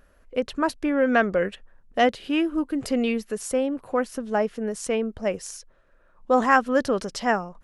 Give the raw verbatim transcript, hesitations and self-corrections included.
It must be remembered that he who continues the same course of life in the same place will have little to tell